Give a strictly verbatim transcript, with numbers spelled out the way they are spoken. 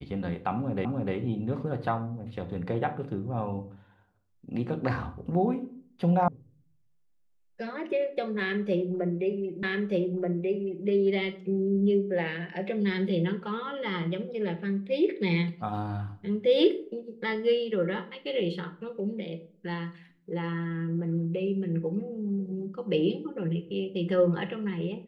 thì trên đấy tắm ngoài đấy ngoài đấy thì nước rất là trong, chèo thuyền kayak các thứ vào, đi các đảo cũng vui. Trong Nam Có chứ, trong Nam thì mình đi Nam thì mình đi đi ra, như là ở trong Nam thì nó có là giống như là Phan Thiết nè, à Phan Thiết, La Ghi rồi đó, mấy cái resort nó cũng đẹp, là là mình đi mình cũng có biển có đồ này kia. Thì thường ở trong này á